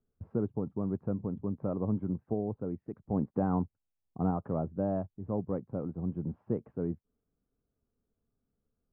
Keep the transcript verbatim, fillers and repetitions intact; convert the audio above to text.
Service points one, return points one, total of one hundred and four, so he's six points down on Alcaraz there. His whole break total is one hundred and six, so he's